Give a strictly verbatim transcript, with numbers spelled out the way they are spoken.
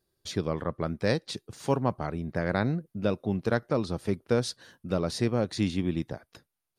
La del replanteig forma part integrant del contracte als efectes de la seva exigibilitat.